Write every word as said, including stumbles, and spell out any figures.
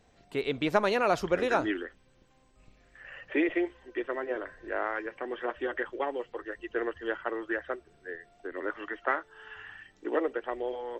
Que empieza mañana la Superliga. Entendible. Sí, sí, empieza mañana. Ya ya estamos en la ciudad que jugamos, porque aquí tenemos que viajar dos días antes de, de lo lejos que está. Y bueno, empezamos